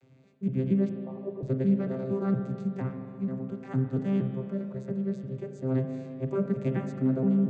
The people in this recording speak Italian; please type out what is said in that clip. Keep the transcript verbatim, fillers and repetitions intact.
I piedi del sposo deriva dalla loro antichità, hanno avuto tanto tempo per questa diversificazione e poi perché nascono da un